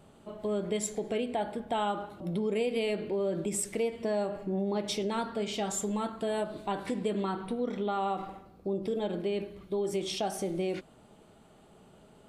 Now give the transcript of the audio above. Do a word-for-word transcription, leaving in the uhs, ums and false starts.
descoperit atâta durere discretă, măcinată și asumată atât de matur la un tânăr de douăzeci și șase de